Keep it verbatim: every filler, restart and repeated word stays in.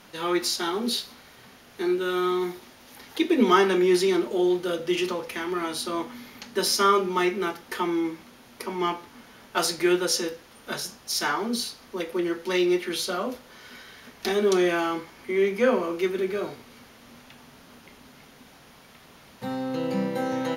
how it sounds. And uh, keep in mind I'm using an old uh, digital camera, so the sound might not come come up as good as it as it sounds like when you're playing it yourself. Anyway, uh, here you go. I'll give it a go.